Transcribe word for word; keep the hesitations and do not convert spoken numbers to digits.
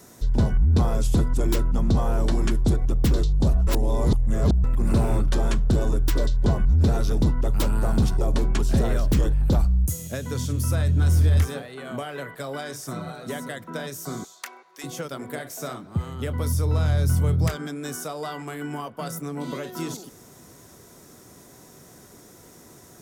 Sätter lek na maj улиците пекла. Рок не гном джайн делай пеклом. Даже вот так потому что выпускаешь гетто. Это Шумсайд на связи, Балер Калайсон. Я как Тайсон, ты чё там, как сам? Я посылаю свой пламенный салам моему опасному братишке.